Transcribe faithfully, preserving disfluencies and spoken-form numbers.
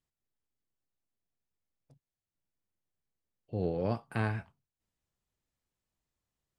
โหอ่ะ